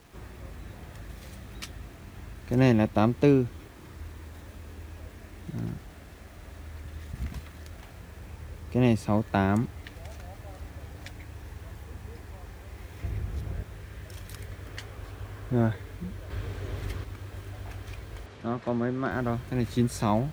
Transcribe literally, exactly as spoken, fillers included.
Cái này là tám tư. Đó. Cái này sáu tám. Rồi. Đó có mấy mã đó. Cái này chín sáu.